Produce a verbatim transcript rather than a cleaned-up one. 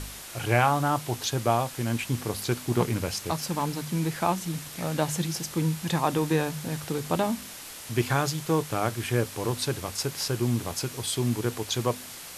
reálná potřeba finančních prostředků do investic. A co vám zatím vychází? Dá se říct aspoň řádově, jak to vypadá? Vychází to tak, že po roce dvacet sedm dvacet osm bude potřeba